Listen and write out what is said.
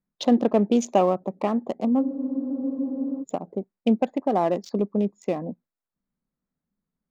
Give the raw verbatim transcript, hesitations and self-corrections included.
Centrocampista o attaccante è mo in particolare sulle punizioni.